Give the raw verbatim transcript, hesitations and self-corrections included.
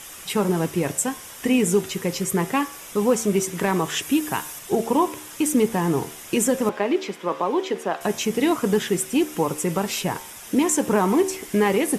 черного перца, три зубчика чеснока, восемьдесят граммов шпика, укроп и сметану. Из этого количества получится от четырёх до шести порций борща. Мясо промыть, нарезать